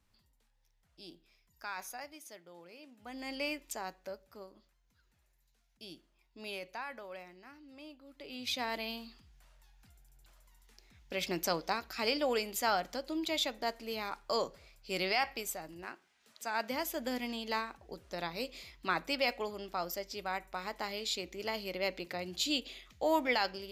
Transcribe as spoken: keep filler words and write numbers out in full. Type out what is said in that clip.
ई कासावीस डोळे बनले चातक. ई मिळता डोळ्यांना मेघूट इशारे. प्रश्न चौथा, खालील ओळींचा अर्थ तुमच्या शब्दात लिहा. अ हिरव्या पिसांना चाध्यास धरणीला. उत्तर आहे माती व्याकुळ होऊन पावसाची वाट पाहत आहे, शेतीला हिरव्या पिकांची ओढ लागली